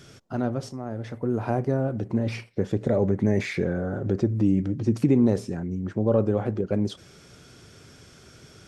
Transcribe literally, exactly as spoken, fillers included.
انا بسمع يا باشا كل حاجه بتناقش فكره، او بتناقش آه، بتدي بتفيد الناس، يعني مش مجرد الواحد بيغني